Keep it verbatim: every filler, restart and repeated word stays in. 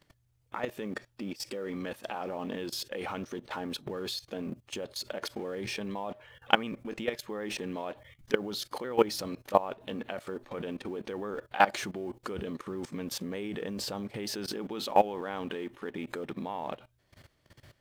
I think the Scary Myth add-on is a hundred times worse than Jet's Exploration mod. I mean, with the Exploration mod, there was clearly some thought and effort put into it. There were actual good improvements made in some cases. It was all around a pretty good mod.